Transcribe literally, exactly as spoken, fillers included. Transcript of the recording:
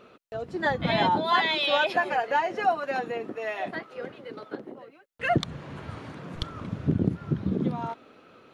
落ちないから、さっき座ったから大丈夫だよ全然。さっきよにんで乗ったんです。